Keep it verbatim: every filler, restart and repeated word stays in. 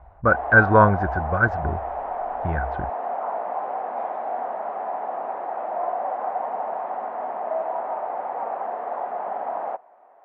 But as long as it's advisable, he answered.